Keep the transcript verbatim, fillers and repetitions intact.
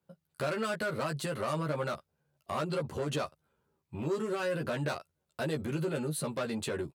కరనాట రాజ్య రామరమణ, ఆంధ్రభోజ, మూరురాయరగండ అనే బిరుదులను సంపాదించాడు.